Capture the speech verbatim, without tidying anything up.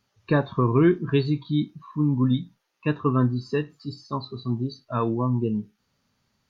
quatre rue Riziki Foungouli, quatre-vingt-dix-sept, six cent soixante-dix à Ouangani